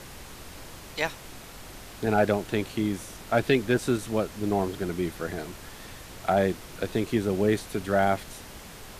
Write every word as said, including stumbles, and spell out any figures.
Yeah. And I don't think he's, I think this is what the norm's going to be for him. I, I think he's a waste to draft